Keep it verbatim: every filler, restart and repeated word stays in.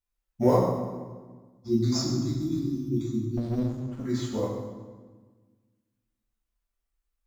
Moi, je décide d'écouter notre bourreau tous les soirs.